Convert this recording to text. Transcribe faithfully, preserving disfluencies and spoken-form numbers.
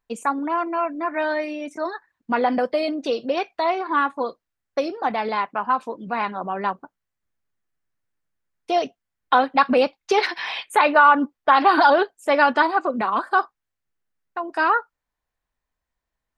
Thì xong nó nó nó rơi xuống á. Mà lần đầu tiên chị biết tới hoa phượng tím ở Đà Lạt và hoa phượng vàng ở Bảo Lộc á. Chứ ờ đặc biệt chứ Sài Gòn toàn là ừ Sài Gòn toàn là phượng đỏ không, không có.